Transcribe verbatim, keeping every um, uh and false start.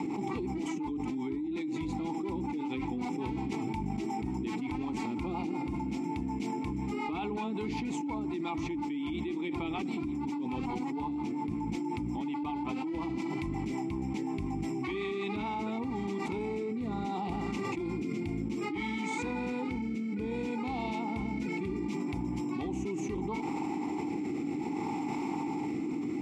Que puisqu'au trouvé, il existe encore quel réconfort. Des petits coins sympas, pas loin de chez soi, des marchés de pays, des vrais paradis, tout comme autrefois. On n'y parle pas de toi. Bénin ou Trégnac, Ussel ou Mémac, Monceau sur Dor.